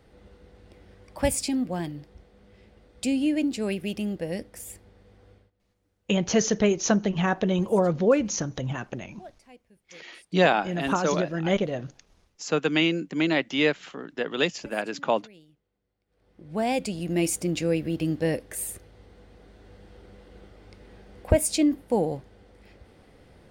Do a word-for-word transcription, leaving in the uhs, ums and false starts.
Question one. Do you enjoy reading books? Anticipate something happening or avoid something happening. What type of books? Yeah, in a and positive so, or negative. So the main the main idea for that relates to that is called. Where do you most enjoy reading books? Question four.